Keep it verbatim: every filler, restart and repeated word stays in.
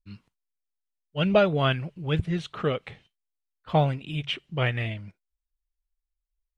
one by one with his crook, calling each by name.